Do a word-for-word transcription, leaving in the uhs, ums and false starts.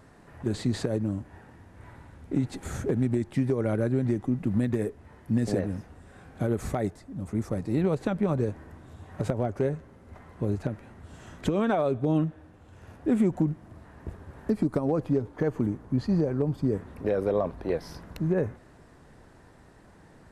the seaside, no. Each maybe Tuesday or other when they could to make the next yes. have a fight, you know, free fight. He was champion there. Asafo was the champion. So when I was born, if you could, if you can watch here carefully, you see the lumps here. There's a lump, yes. It's there.